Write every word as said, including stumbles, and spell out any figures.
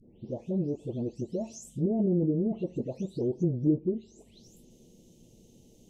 personnes, d'autres investisseurs, mais à un moment donné, en fait, ces personnes se retrouvent bloquées